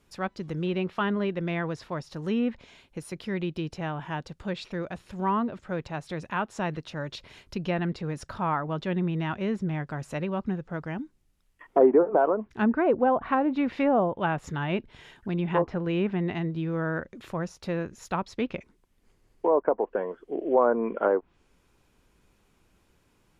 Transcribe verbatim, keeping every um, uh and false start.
Disrupted the meeting. Finally, the mayor was forced to leave. His security detail had to push through a throng of protesters outside the church to get him to his car. Well, joining me now is Mayor Garcetti. Welcome to the program. How you doing, Madeline? I'm great. Well, how did you feel last night when you had well, to leave and, and you were forced to stop speaking? Well, a couple things. One, I